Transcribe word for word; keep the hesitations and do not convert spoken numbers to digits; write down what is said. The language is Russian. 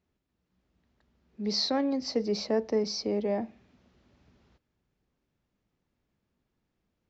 бессонница десятая серия